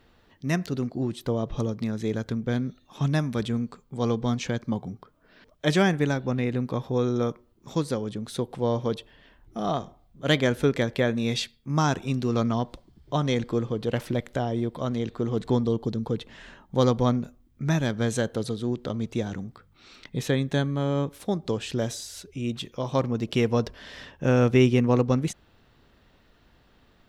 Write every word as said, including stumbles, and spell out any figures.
Nem tudunk úgy tovább haladni az életünkben, ha nem vagyunk valóban saját magunk. Egy olyan világban élünk, ahol hozzá vagyunk szokva, hogy ah, reggel föl kell kelni, és már indul a nap, anélkül, hogy reflektáljuk, anélkül, hogy gondolkodunk, hogy valóban merre vezet az az út, amit járunk. És szerintem fontos lesz így a harmadik évad végén valóban vissza.